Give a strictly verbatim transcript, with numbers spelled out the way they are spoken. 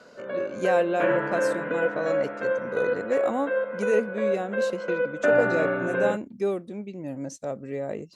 Eee, yerler, lokasyonlar falan ekledim böyle ve ama giderek büyüyen bir şehir gibi. Çok acayip. Neden gördüm bilmiyorum mesela bu rüyayı.